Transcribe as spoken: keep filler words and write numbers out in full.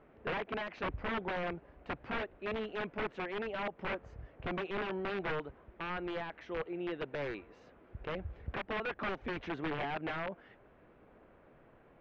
that I can actually program to put any inputs or any outputs can be intermingled on the actual, any of the bays. Okay, a couple other cool features we have now.